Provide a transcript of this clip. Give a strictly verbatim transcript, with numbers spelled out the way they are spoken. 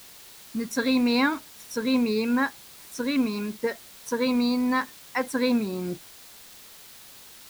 nettɣimi, tettɣimim, tettɣimimt, ttɣimin, ad tɣimimt.